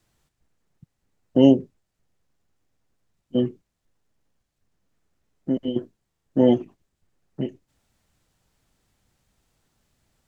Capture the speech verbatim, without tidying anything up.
مم. مم. مم. مم. مم.